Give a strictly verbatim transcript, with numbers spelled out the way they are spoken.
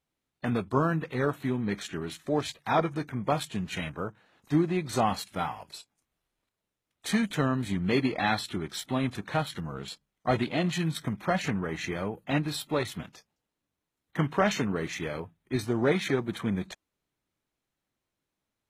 and the burned air-fuel mixture is forced out of the combustion chamber through the exhaust valves. Two terms you may be asked to explain to customers are the engine's compression ratio and displacement. Compression ratio is the ratio between the